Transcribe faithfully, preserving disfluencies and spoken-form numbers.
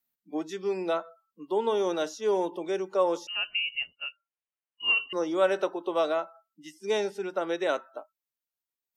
ご自分がどのような死を遂げるかを知の言われた言葉が実現するためであった。